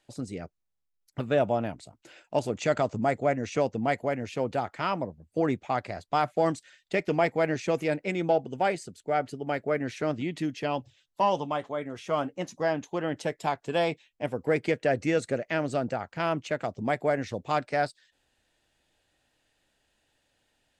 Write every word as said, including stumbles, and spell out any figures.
Yeah, available on Amazon. Also, check out the Mike Wagner Show at the mike wagner show dot com on over forty podcast platforms. Take the Mike Wagner Show on any mobile device. Subscribe to the Mike Wagner Show on the YouTube channel. Follow the Mike Wagner Show on Instagram, Twitter, and TikTok today. And for great gift ideas, go to amazon dot com. Check out the Mike Wagner Show podcast.